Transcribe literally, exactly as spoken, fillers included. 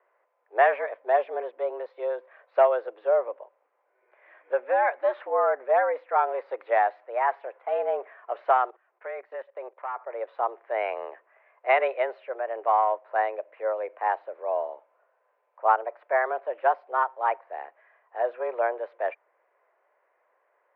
Measure, if measurement is being misused, so is observable. The ver this word very strongly suggests the ascertaining of some pre-existing property of something. Any instrument involved playing a purely passive role. Quantum experiments are just not like that, as we learned especially.